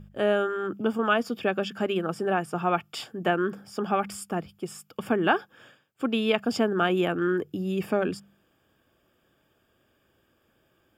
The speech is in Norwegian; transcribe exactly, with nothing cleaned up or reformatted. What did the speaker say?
Um, men for meg så tror jeg kanskje Karina sin reise har vært den som har vært sterkest å følge, fordi jeg kan kjenne meg igjen i følelsen